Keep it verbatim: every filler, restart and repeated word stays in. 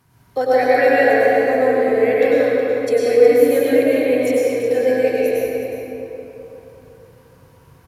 Otra prueba de fuego como febrero llegó en diciembre en el instituto de Jerez.